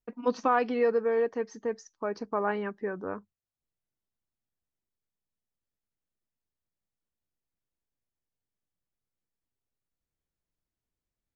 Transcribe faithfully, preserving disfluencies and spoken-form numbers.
Hep mutfağa giriyordu böyle tepsi tepsi poğaça falan yapıyordu.